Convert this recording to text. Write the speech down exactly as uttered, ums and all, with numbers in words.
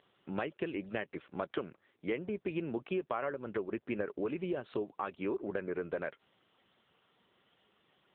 Michael Ignatieff மற்றும் என் D பியின் முக்கிய பாராளுமன்ற உறுப்பினர் ஒலிவியா சோவ் ஆகியோர் உடனிருந்தனர்.